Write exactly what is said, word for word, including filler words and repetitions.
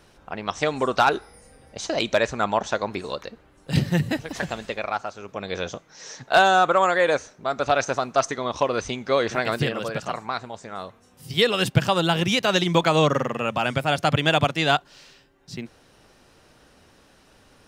Animación brutal. Ese de ahí parece una morsa con bigote. No sé exactamente qué raza se supone que es eso. Uh, pero bueno, Keireth, va a empezar este fantástico mejor de cinco y francamente yo no podría estar más emocionado. Cielo despejado en la grieta del invocador para empezar esta primera partida. Sin